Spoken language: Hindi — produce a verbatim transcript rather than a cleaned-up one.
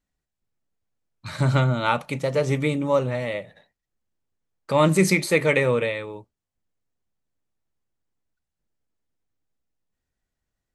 आपके चाचा जी भी इन्वॉल्व है? कौन सी सीट से खड़े हो रहे हैं वो?